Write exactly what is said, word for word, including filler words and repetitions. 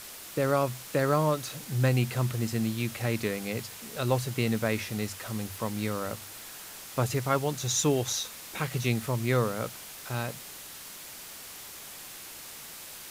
There are there aren't many companies in the U K doing it. A lot of the innovation is coming from Europe. But if I want to source packaging from Europe, uh,